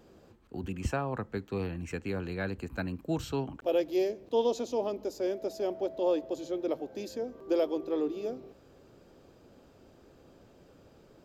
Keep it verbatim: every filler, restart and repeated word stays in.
utilizado respecto de las iniciativas legales que están en curso. Para que todos esos antecedentes sean puestos a disposición de la justicia, de la Contraloría,